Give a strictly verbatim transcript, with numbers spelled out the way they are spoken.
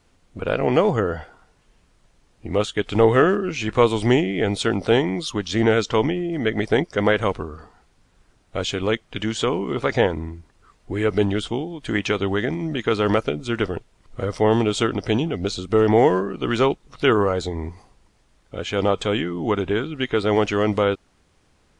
"But I don't know her." "You must get to know her. She puzzles me, and certain things which Zena has told me make me think I might help her. I should like to do so if I can. We have been useful to each other, Wigan, because our methods are different. I have formed a certain opinion of Missus Barrymore, the result of theorizing. I shall not tell you what it is, because I want your unbiased